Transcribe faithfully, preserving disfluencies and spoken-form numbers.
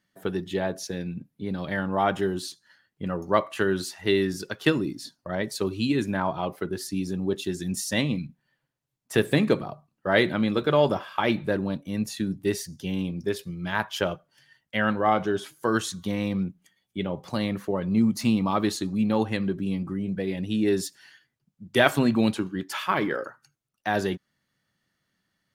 for the Jets, and, you know, Aaron Rodgers, you know, ruptures his Achilles, right? So he is now out for the season, which is insane to think about, right? I mean, look at all the hype that went into this game, this matchup. Aaron Rodgers' first game, you know, playing for a new team. Obviously, we know him to be in Green Bay, and he is definitely going to retire as a